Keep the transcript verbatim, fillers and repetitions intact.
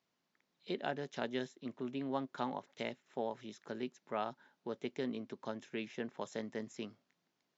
eight other charges including one count of theft for his colleague's bra were taken into consideration for sentencing